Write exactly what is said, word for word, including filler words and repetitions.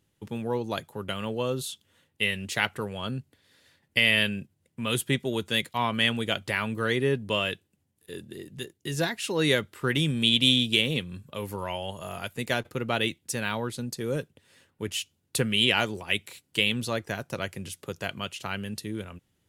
open world like Cordona was in chapter one. And most people would think, oh man, we got downgraded, but it's actually a pretty meaty game overall. Uh, I think I'd put about eight, ten hours into it, which to me, I like games like that, that I can just put that much time into and I'm